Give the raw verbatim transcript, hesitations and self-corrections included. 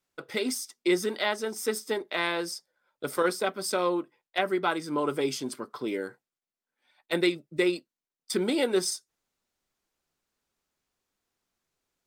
the pace isn't as insistent as the first episode. Everybody's motivations were clear. And they, they, to me in this,